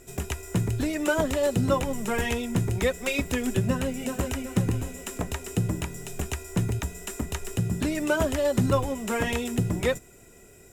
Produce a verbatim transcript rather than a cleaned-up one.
Leave my head alone, brain, get me through the night. Leave my head alone, brain, get